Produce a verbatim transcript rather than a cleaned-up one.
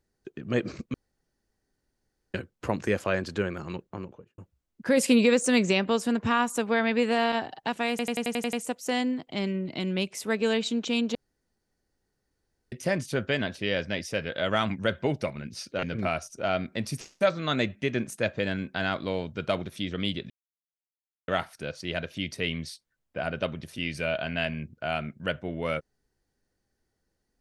it may, you know, prompt the F I A into doing that. I'm not, I'm not quite sure. Chris, can you give us some examples from the past of where maybe the F I A steps in and, and makes regulation changes? It tends to have been, actually, yeah, as Nate said, around Red Bull dominance in the mm. past. Um, in two thousand nine, they didn't step in and, and outlaw the double diffuser immediately thereafter. So you had a few teams that had a double diffuser, and then um, Red Bull were